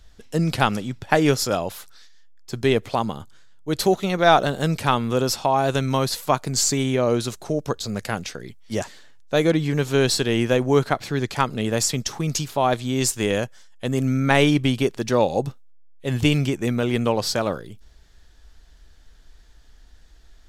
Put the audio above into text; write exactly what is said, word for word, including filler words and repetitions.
income that you pay yourself to be a plumber. We're talking about an income that is higher than most fucking C E Os of corporates in the country. Yeah. They go to university, they work up through the company, they spend twenty-five years there, and then maybe get the job, and then get their million dollar salary.